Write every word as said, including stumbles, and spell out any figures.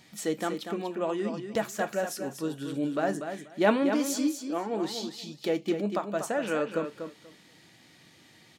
Ça a été un petit peu moins glorieux, il perd sa place au poste de seconde base. Il y a Mondesi hein, aussi qui, qui a été bon par passage, comme,